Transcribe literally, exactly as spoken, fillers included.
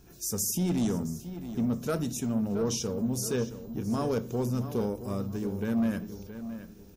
sa Sirijom ima tradicionalno loše odnose, jer malo je poznato da je u vreme